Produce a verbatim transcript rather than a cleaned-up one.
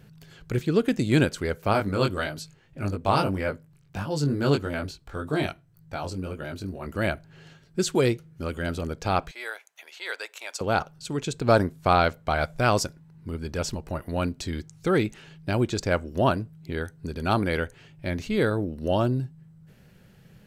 But if you look at the units, we have five milligrams, and on the bottom we have one thousand milligrams per gram, one thousand milligrams in one gram. This way, milligrams on the top here and here, they cancel out. So we're just dividing five by one thousand. Move the decimal point one, two, three. Now we just have one here in the denominator, and here one